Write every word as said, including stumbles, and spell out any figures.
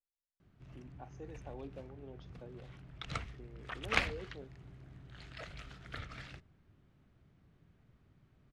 y hacer esa vuelta al mundo en ochenta días. Que, que no lo había hecho.